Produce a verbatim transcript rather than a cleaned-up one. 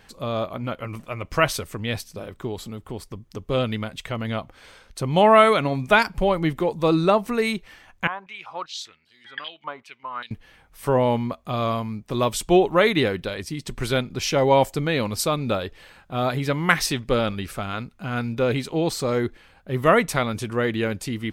uh, and, and the presser from yesterday, of course, and of course the, the Burnley match coming up tomorrow. And on that point, we've got the lovely Andy Hodgson, who's an old mate of mine from um, the Love Sport radio days. He used to present the show after me on a Sunday. Uh, he's a massive Burnley fan, and uh, he's also a very talented radio and T V